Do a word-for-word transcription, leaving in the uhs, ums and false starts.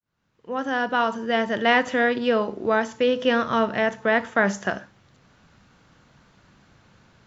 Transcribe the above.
What about that letter you were speaking of at breakfast?